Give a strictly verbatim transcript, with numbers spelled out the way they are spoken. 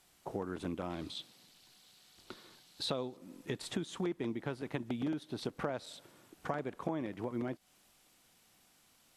quarters and dimes. So it's too sweeping because it can be used to suppress private coinage, what we might